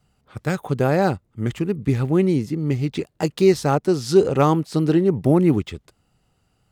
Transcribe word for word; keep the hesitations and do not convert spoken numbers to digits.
ہتا خدایا، مےٚ چھنہٕ بیہوانٕے ز مےٚ ہیٚچ اکے ساتہٕ زٕ رام ژندرٕنہِ بونہ وٕچھتھ۔